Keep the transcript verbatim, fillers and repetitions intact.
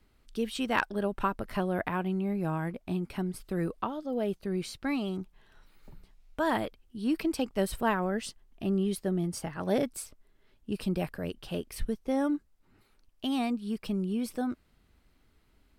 gives you that little pop of color out in your yard and comes through all the way through spring. But you can take those flowers and use them in salads. You can decorate cakes with them, and you can use them